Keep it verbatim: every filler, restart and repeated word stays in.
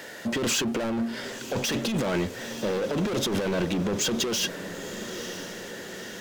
Pierwszy plan oczekiwań odbiorców energii, bo przecież